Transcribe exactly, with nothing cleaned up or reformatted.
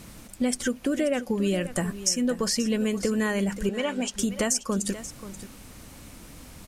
La estructura era cubierta, siendo posiblemente una de las primeras mezquitas construidas.